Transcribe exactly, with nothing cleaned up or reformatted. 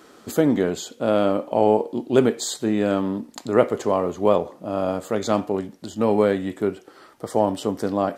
fingers uh, or limits the um, the repertoire as well. Uh, for example, there's no way you could perform something like